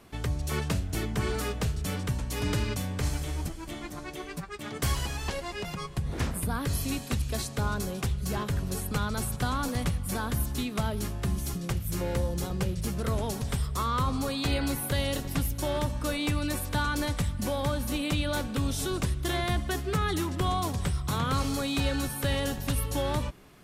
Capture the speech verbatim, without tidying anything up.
Зацвітуть каштани, як весна настане, заспівають пісню дзвонами дібров. А моєму серцю спокою не стане, бо зігріла душу трепетна любов. А моєму серцю спокою